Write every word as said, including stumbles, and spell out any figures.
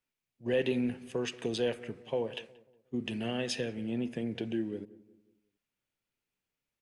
Redding first goes after Poet, who denies having anything to do with it.